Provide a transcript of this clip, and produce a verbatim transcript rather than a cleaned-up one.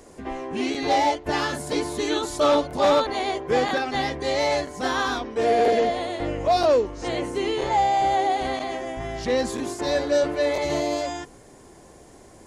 Il est assis sur son trône éternel des armées. Oh, Jésus est, Jésus s'est levé.